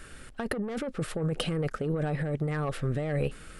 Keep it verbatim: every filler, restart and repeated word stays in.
I could never perform mechanically what I heard now from Very.